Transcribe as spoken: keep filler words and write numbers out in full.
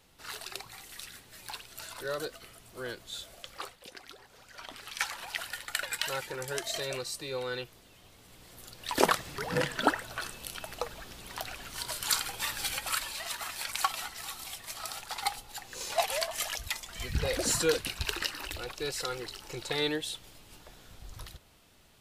Scrub it, rinse. Not going to hurt stainless steel any. Get that soot like this on your containers.